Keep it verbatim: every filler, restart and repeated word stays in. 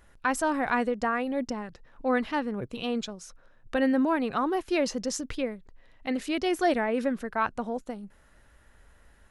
I saw her either dying or dead, or in heaven with the angels. But in the morning all my fears had disappeared, and a few days later I even forgot the whole thing.